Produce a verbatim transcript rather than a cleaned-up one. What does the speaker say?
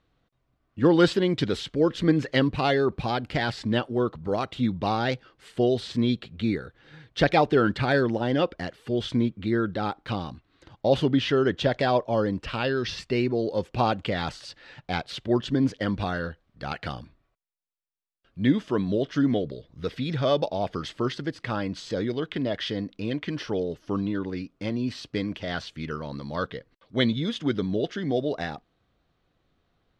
You're listening to the Sportsman's Empire Podcast Network, brought to you by Full Sneak Gear. Check out their entire lineup at full sneak gear dot com. Also be sure to check out our entire stable of podcasts at sportsmans empire dot com. New from Moultrie Mobile, the Feed Hub offers first-of-its-kind cellular connection and control for nearly any spin cast feeder on the market. When used with the Moultrie Mobile app,